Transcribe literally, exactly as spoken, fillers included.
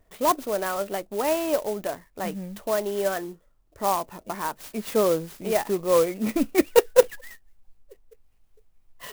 clubs when I was like way older, like mm-hmm. twenty and pro perhaps. It shows you're yeah. still going.